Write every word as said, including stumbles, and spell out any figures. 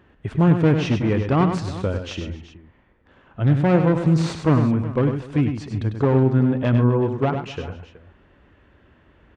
If my virtue be a dancer's virtue, and if I have often sprung with both feet into golden emerald rapture,